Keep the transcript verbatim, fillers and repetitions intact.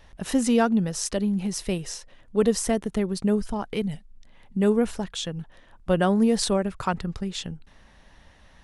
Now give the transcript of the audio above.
A physiognomist studying his face would have said that there was no thought in it, no reflection, but only a sort of contemplation.